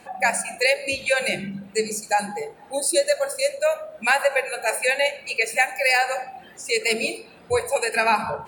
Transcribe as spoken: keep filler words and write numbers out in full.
casi tres millones de visitantes, un siete por ciento más de pernoctaciones y que se han creado siete mil puestos de trabajo.